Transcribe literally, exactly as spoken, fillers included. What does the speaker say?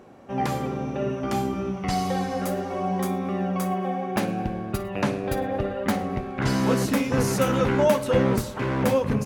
Was he the son of mortals, or